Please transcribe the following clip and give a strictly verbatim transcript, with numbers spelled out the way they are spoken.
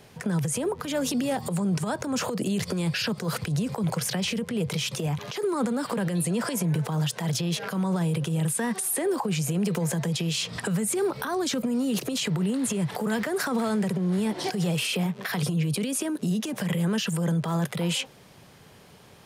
Кнавызем кыжалхибе вон два тамышход иртне шыплых пиги конкурсра ширеплетриште. Чын малданах кураганзыне хызембе палаштарджеш. Камала ерге ярса сцена хожиземде болзадажеш. Візем алы жопныне илтмеші буленде кураган хаваландардыне туяще. Халген жөдюрезем иге пірремыш вырын палартрыш.